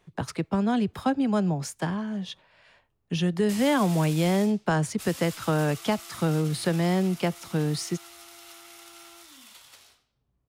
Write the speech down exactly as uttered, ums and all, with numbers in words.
Parce que pendant les premiers mois de mon stage, je devais en moyenne passer peut-être quatre semaines, quatre, six